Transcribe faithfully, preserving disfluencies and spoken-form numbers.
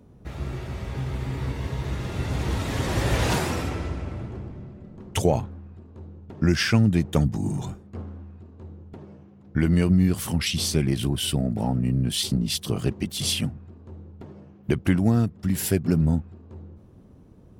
trois. Le chant des tambours. Le murmure franchissait les eaux sombres en une sinistre répétition. De plus loin, plus faiblement,